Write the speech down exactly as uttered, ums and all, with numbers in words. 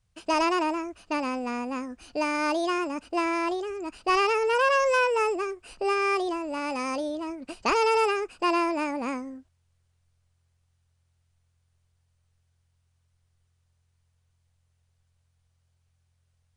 La la la la la la la la la la li la la la li la la la la la la la la la li la la la li la la la la la la la.